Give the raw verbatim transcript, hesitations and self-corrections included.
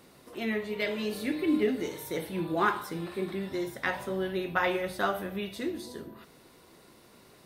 energy, that means you can do this if you want to. You can do this absolutely by yourself if you choose to.